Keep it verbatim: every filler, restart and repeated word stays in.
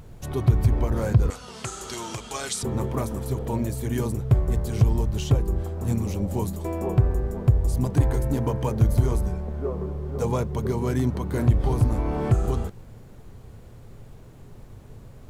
Что-то типа райдера. Ты улыбаешься напрасно, все вполне серьезно. Мне тяжело дышать, мне нужен воздух. Смотри, как с неба падают звезды. Давай поговорим, пока не поздно. Вот